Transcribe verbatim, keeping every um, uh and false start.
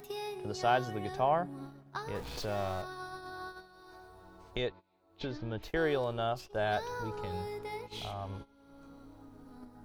to the sides of the guitar. It uh, it is material enough that we can um,